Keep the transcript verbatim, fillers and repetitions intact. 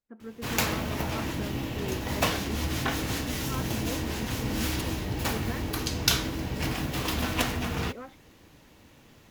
essa professora estava passando essa eu acho que